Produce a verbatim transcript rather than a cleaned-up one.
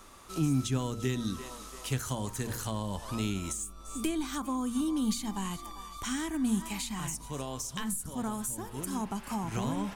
اینجا دل که خاطر خواه نیست، دل هوایی می شود پر می کشد از خراسان, از خراسان تا به کابل، راه